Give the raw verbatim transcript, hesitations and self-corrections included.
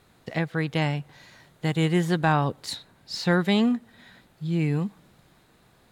every day, that it is about serving you